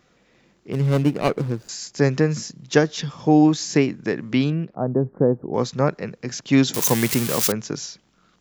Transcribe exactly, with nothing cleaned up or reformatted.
In handing out her sentence, Judge Ho said that being under stress was not an excuse for committing the offences.